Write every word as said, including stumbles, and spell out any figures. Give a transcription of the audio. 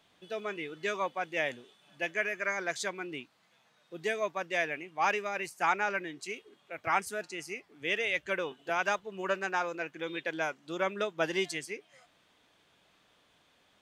ఎంతోమంది ఉద్యోగ ఉపాధ్యాయులు దగ్గర దగ్గరగా లక్ష మంది ఉద్యోగ ఉపాధ్యాయులని వారి వారి స్థానాల నుంచి ట్రాన్స్ఫర్ చేసి వేరే ఎక్కడో దాదాపు మూడు వందల నాలుగు వందల కిలోమీటర్ల దూరంలో బదిలీ చేసి